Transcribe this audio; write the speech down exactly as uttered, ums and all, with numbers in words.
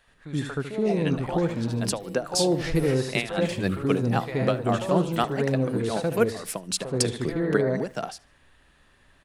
whose Herculean proportions and cold pitiless expression and then put it out. But our phone's not like that. We don't put our phones down. Typically, we bring them with us.